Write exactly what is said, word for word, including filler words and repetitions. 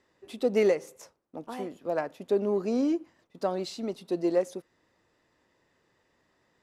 Tu te délestes. Donc, ouais. tu, voilà, tu te nourris, tu t'enrichis, mais tu te délestes.